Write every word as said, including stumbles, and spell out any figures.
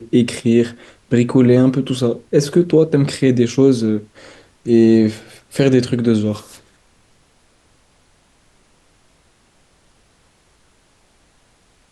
écrire, bricoler, un peu tout ça. Est-ce que toi, t'aimes créer des choses euh, et f- faire des trucs de ce genre?